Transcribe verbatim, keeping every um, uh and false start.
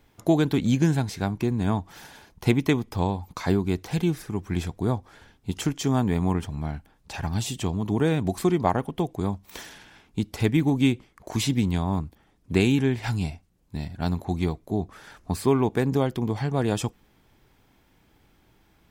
곡엔 또 이근상 씨가 함께했네요. 데뷔 때부터 가요계 테리우스로 불리셨고요. 이 출중한 외모를 정말 자랑하시죠. 뭐 노래 목소리 말할 것도 없고요. 이 데뷔곡이 구십이 년 내일을 향해 네, 라는 곡이었고 뭐 솔로 밴드 활동도 활발히 하셨고